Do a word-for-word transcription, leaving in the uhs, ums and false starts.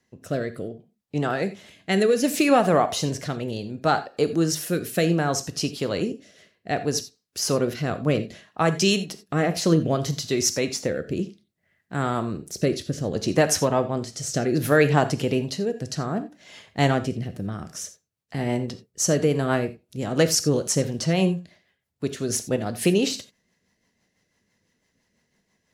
clerical, you know. And there was a few other options coming in, but it was for females particularly. That was sort of how it went. I did, I actually wanted to do speech therapy, um, speech pathology. That's what I wanted to study. It was very hard to get into at the time, and I didn't have the marks. And so then I, yeah, I left school at seventeen, which was when I'd finished.